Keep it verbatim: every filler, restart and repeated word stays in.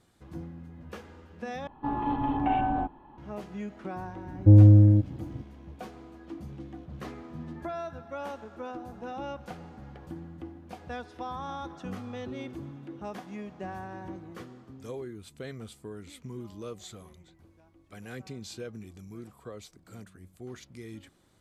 There have you cried? Brother, brother, brother, there's far too many of you dying. Though he was famous for his smooth love songs, by nineteen seventy the mood across the country forced Gage